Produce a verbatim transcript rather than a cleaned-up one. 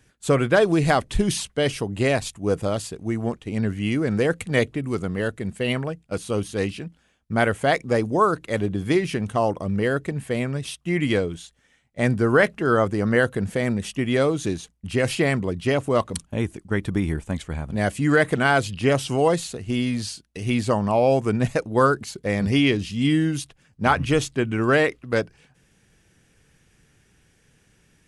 So today we have two special guests with us that we want to interview, and they're connected with American Family Association. Matter of fact, they work at a division called American Family Studios. And the director of the American Family Studios is Jeff Chambly. Jeff, welcome. Hey, th- great to be here. Thanks for having me. Now, if you recognize Jeff's voice, he's he's on all the networks, and he is used not just to direct, but